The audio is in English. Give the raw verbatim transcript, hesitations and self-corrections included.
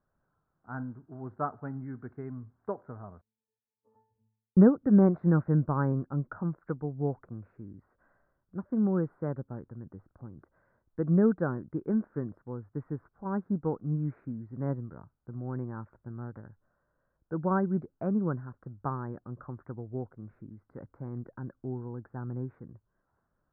And was that when you became Doctor Harris? Note the mention of him buying uncomfortable walking shoes. Nothing more is said about them at this point, but no doubt the inference was this is why he bought new shoes in Edinburgh the morning after the murder. But why would anyone have to buy uncomfortable walking shoes to attend an oral examination?